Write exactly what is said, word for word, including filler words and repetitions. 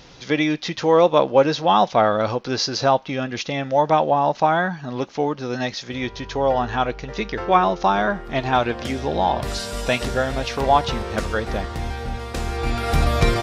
video tutorial about what is Wildfire. I hope this has helped you understand more about Wildfire, and look forward to the next video tutorial on how to configure Wildfire and how to view the logs. Thank you very much for watching. Have a great day.